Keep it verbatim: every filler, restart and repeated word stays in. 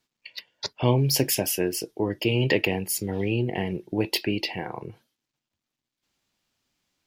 Home successes were gained against Marine and Whitby Town.